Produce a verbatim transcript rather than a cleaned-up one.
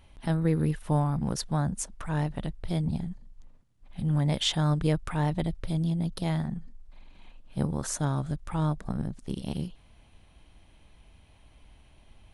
Every reform was once a private opinion, and when it shall be a private opinion again, it will solve the problem of the age.